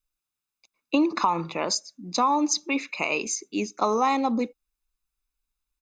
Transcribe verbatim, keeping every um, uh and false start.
In contrast, Dawn's briefcase is alienably